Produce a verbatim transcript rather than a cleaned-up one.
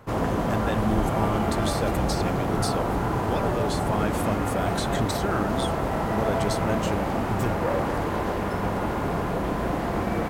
and then move on to Second Samuel itself. One of those five fun facts concerns what I just mentioned, the